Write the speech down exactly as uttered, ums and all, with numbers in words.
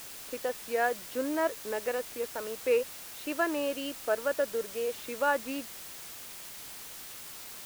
स्थितस्य जुन्नर् नगरस्य समीपे शिवनेरी पर्वतदुर्गे शिवाजी